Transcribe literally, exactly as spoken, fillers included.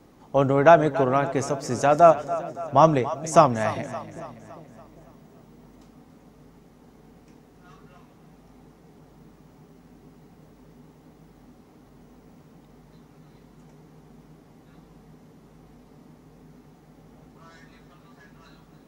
और नोएडा में कोरोना के सबसे ज्यादा मामले सामने आए हैं।